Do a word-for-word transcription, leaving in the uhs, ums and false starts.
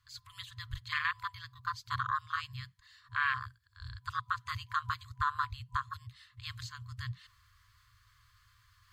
sebelumnya sudah berjalan kan dilakukan secara online ya, uh, terlepas dari kampanye utama di tahun yang bersangkutan.